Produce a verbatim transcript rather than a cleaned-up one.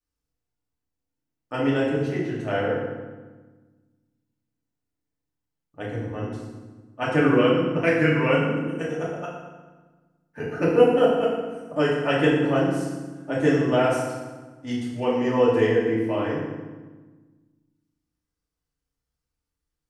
I mean, I can change a tire. I can hunt. I can run. I can run. Like, I can hunt. I can last, eat one meal a day and be fine.